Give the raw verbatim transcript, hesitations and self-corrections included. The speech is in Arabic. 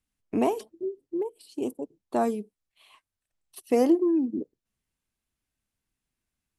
ماشي. ماشي يا ست. طيب. فيلم.